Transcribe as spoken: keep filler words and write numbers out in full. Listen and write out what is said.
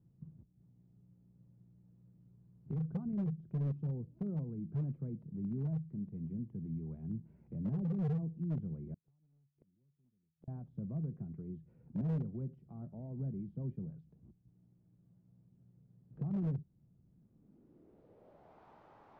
If communists can so thoroughly penetrate the U S contingent to the U N, imagine how easily a communist can work into the staffs of other countries, many of which are already socialist. Communists